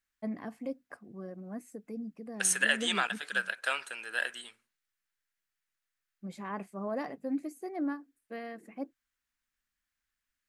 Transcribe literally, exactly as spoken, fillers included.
بن افلك وممثل تاني كده بس ده بيشبه قديم على فكرة، الاسم. ده اكاونتنت ده قديم. مش عارفه، هو لا كان في السينما، في في حته